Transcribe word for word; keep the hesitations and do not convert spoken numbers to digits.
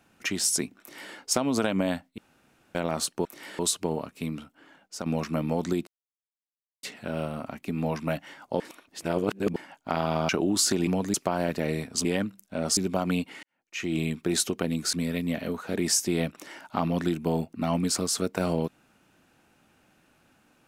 čistci. Samozrejme, veľa spôsobov, akým sa môžeme modliť, akým môžeme obdávať a čo úsilí modliť spájať aj s modlitbami, či pristúpením k zmierenia Eucharistie a modlitbou na úmysel svätého